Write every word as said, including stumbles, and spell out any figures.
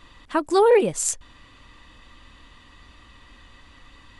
How glorious!